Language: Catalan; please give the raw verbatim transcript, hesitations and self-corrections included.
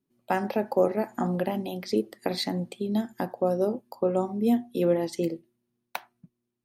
Van recórrer amb gran èxit Argentina, Equador, Colòmbia i Brasil.